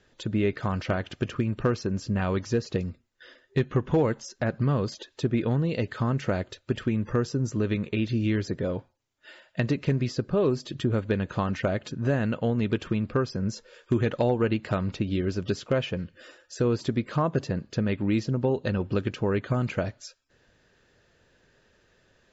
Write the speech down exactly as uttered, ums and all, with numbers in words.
to be a contract between persons now existing. It purports, at most, to be only a contract between persons living eighty years ago, and it can be supposed to have been a contract then only between persons who had already come to years of discretion, so as to be competent to make reasonable and obligatory contracts.